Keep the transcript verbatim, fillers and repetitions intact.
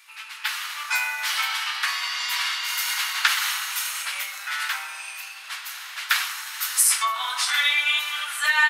Small dreams that